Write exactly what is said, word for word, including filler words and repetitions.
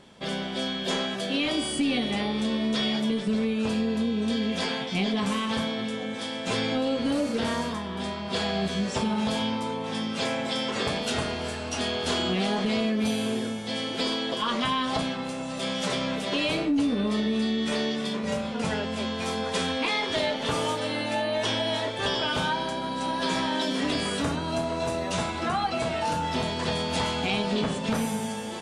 in sin and misery, and the house of the rising sun, where there is a house in New Orleans, and they call it the rising sun. Oh yeah, and it's